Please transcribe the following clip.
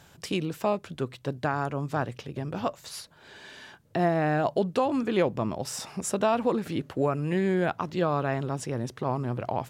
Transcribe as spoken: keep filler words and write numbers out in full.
tillför produkter där de verkligen behövs. Eh, och de vill jobba med oss. Så där håller vi på nu att göra en lanseringsplan över A